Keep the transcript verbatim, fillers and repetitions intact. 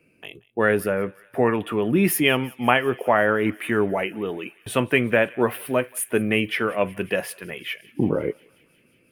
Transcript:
whereas a portal to Elysium might require a pure white lily, something that reflects the nature of the destination. Right.